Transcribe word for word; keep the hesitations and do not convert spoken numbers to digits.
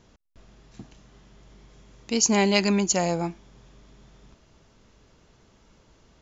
песня олега митяева